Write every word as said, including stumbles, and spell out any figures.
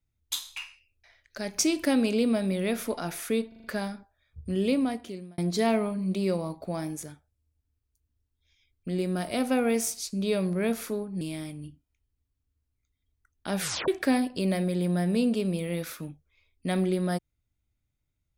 Katika milima mirefu Afrika, mlima Kilimanjaro ndio wa kwanza. Mlima Everest ndio mrefu duniani. Afrika ina milima mingi mirefu na mlima